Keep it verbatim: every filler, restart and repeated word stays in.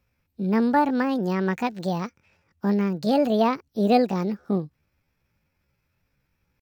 Number ᱢᱟᱭ ᱧᱟᱢ ᱟᱠᱟᱫ ᱜᱮᱭᱟ ᱚᱱᱟ ᱜᱮᱞ ᱨᱮᱭᱟᱜ ᱤᱨᱟᱹᱞ ᱜᱟᱱ ᱦᱩᱸ᱾